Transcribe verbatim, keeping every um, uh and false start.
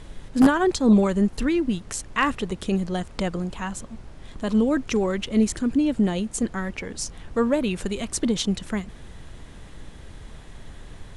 It was not until more than three weeks after the king had left Devlin Castle that Lord George and his company of knights and archers were ready for the expedition to France.